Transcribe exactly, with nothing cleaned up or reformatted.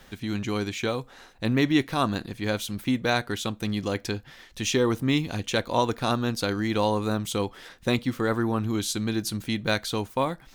if you enjoy the show, and maybe a comment if you have some feedback or something you'd like to, to share with me. I check all the comments, I read all of them, so thank you for everyone who has submitted some feedback so far.